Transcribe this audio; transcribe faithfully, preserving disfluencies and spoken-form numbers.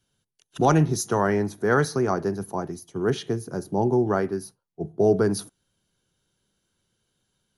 Modern historians variously identify these Turushkas as Mongol raiders or Balban's.